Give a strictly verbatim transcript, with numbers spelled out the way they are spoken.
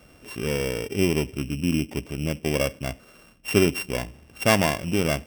z Evropy dobili kot nepovratna sredstva. Sama delam